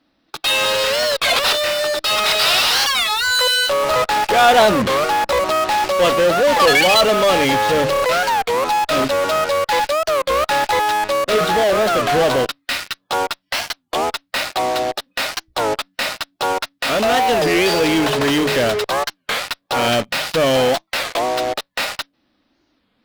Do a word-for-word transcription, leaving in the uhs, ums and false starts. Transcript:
Got him! But they're worth a lot of money, so... It's well worth the trouble. I'm not gonna be able to use Ryuka. Uh, so...